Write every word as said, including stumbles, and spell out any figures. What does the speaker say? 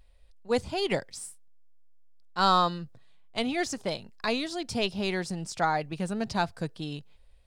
with haters. Um, and here's the thing. I usually take haters in stride because I'm a tough cookie.